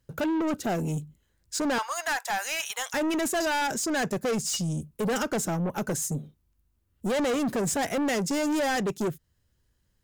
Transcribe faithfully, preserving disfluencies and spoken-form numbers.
kallo tare, suna murna tare idan an yi nasara, suna takaici idan aka samu akasi. Yanayin kan sa 'yan Najeriya da ke